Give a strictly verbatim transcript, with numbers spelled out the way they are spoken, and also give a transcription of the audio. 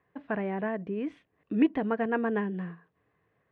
Bara ya Randis, mita magana manana